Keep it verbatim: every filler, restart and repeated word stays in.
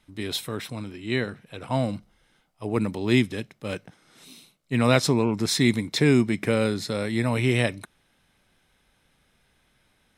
be his first one of the year at home. I wouldn't have believed it, but, you know, that's a little deceiving too because, uh, you know, he had